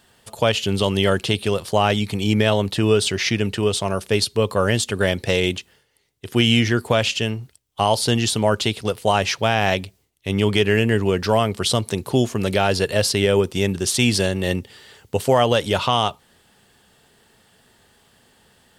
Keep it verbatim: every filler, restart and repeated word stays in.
questions on the articulate fly, you can email them to us or shoot them to us on our Facebook or Instagram page. If we use your question, I'll send you some articulate fly swag, and you'll get it into a drawing for something cool from the guys at S A O at the end of the season. And before I let you hop,